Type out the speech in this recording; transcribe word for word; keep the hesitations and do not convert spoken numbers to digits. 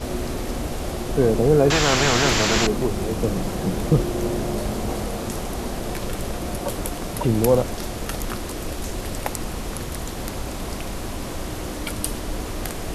对，等于来现在没有任何的这个过节分，挺多的。